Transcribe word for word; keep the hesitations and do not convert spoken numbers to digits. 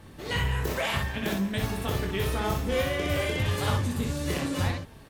Let it rip! And then make the sucker disappear.